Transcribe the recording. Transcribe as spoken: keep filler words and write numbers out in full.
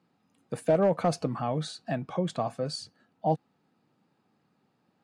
The Federal Custom House and Post Office also